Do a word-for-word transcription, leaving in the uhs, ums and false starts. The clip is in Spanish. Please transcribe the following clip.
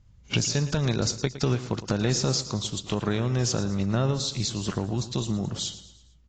Presentan el aspecto de fortalezas con sus torreones almenados y sus robustos muros.